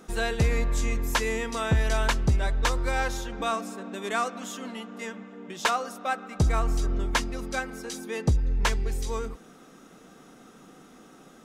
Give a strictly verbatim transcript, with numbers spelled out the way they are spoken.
залечить все мои раны. Так много ошибался, доверял душу не тем, бежал и спотыкался, но видел в конце свет небо свой.